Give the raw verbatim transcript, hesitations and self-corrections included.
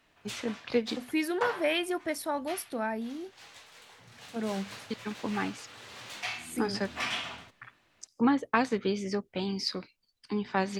E você Eu acredita fiz uma vez e o pessoal gostou, aí pronto. pediram por mais. Sim. Nossa, mas às vezes eu penso em fazer